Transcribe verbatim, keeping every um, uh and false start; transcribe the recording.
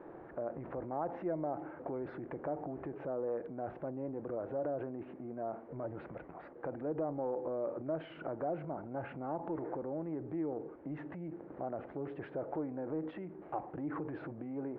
informacijama koje su itekako utjecale na smanjenje broja zaraženih i na manju smrtnost. Kad gledamo naš angažman, naš napor u koroni je bio isti, a nas složite šta koji ne veći, a prihodi su bili